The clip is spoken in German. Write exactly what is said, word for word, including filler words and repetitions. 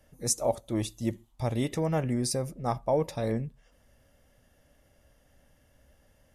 ist auch durch die Pareto-Analyse nach Bauteilen